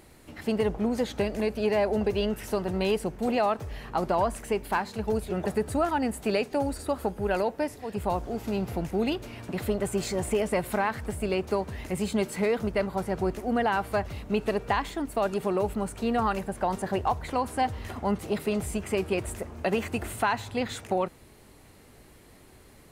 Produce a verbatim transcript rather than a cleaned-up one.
Ich finde, eine Bluse steht nicht ihr unbedingt, sondern mehr so Pulli-Art. Auch das sieht festlich aus. Und dazu habe ich ein Stiletto ausgesucht von Pura Lopez, das die Farbe aufnimmt vom Pulli. Und ich finde, das ist sehr, sehr frech, das Stiletto. Es ist nicht zu hoch, mit dem kann sehr gut rumlaufen. Mit einer Tasche, und zwar die von Love Moschino, habe ich das Ganze ein bisschen abgeschlossen. Und ich finde, sie sieht jetzt richtig festlich, sportlich.